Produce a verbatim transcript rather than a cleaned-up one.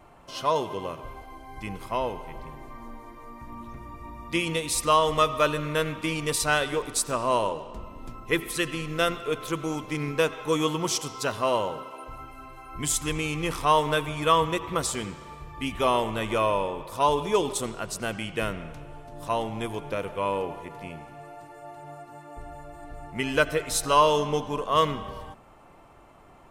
şad olar dinxah idin. Din-i İslam əvvəlindən din-i səy o ictihad, hifz dindən ötürü bu dində qoyulmuşdur cəhad. Müslimini xanə viran etməsin, biganə yad, xali olsun əcnəbidən, xanə və dərgah din. Millət-i İslam و Qur'an